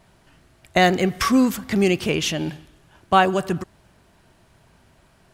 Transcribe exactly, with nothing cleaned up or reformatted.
and improve communication by what the